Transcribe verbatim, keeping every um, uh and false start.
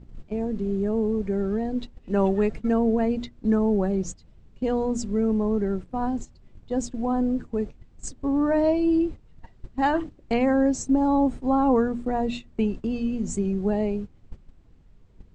Air deodorant, no wick, no weight, no waste. Kills room odor fast, just one quick spray. Have air smell flower fresh the easy way.